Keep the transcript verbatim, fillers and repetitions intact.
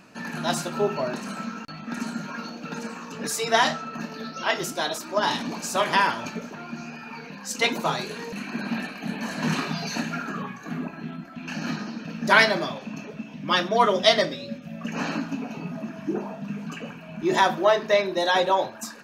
That's the cool part. You see that? I just got a splat. Somehow. Stick fight. Dynamo. My mortal enemy. You have one thing that I don't.